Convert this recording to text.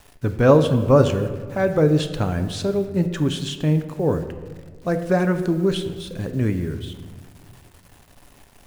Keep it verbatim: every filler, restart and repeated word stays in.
The bells and buzzer had by this time settled into a sustained chord, like that of the whistles at New Year's.